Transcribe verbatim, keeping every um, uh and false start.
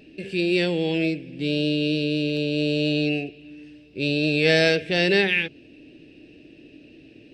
يوم الدين إياك نعبد